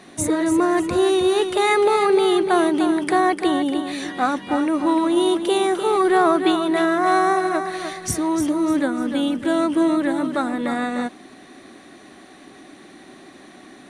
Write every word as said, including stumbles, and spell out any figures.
সুর মাঠে কেমনে বাদিন কাটে আপন হয়ে কেহ রবে না শুধু রবে প্রভু রব্বানা।